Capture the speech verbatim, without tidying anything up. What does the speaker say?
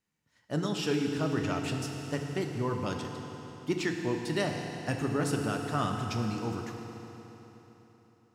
And they'll show you coverage options that fit your budget. Get your quote today at Progressive dot com to join the over